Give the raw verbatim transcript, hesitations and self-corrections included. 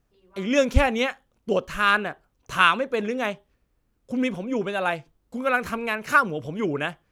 ไอ้เรื่องแค่นี้ตรวจทานน่ะถามไม่เป็นหรือไงคุณมีผมอยู่เป็นอะไรคุณกำลังทำงานข้ามหัวผมอยู่นะ